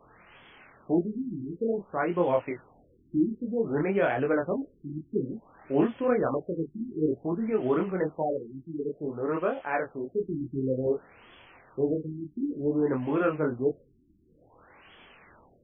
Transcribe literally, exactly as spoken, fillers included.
பொதுவில் சைபர் ஆபீஸ் திருச்சிய இணைய அலுவலகம் மற்றும் உள்துறை அமைச்சகத்தில் ஒரு புதிய ஒருங்கிணைப்பாளர் இடத்தை நிறுவ அரசு ஒப்புக்கொண்டுள்ளது. ஏதேனும் மீறல்கள்